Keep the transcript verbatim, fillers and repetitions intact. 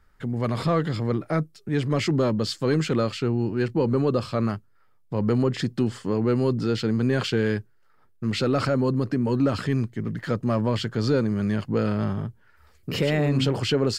כמובן אחר כך, אבל את, יש משהו בספרים שלך, שיש בו הרבה מאוד הכנה, והרבה מאוד שיתוף, והרבה מאוד זה שאני מניח ש... למשל לך היה מאוד מתאים, מאוד להכין, כאילו לקראת מעבר שכזה, אני מניח ב... כן. אני למשל חושב על